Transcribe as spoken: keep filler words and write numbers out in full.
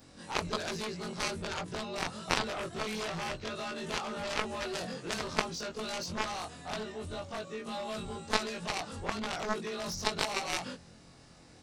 عبد العزيز بن خالد بن عبد الله العطية. هكذا نداؤنا يوم للخمسة الأسماء المتقدمة والمنطلقة، ونعود إلى الصدارة.